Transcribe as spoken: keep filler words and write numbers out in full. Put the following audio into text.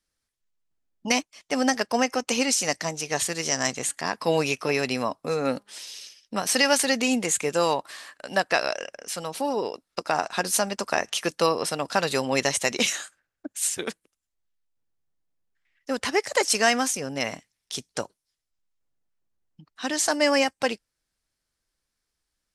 ね。でもなんか米粉ってヘルシーな感じがするじゃないですか。小麦粉よりも。うん。まあ、それはそれでいいんですけど、なんか、その、フォーとか春雨とか聞くと、その彼女を思い出したりする。でも食べ方違いますよね。きっと。春雨はやっぱり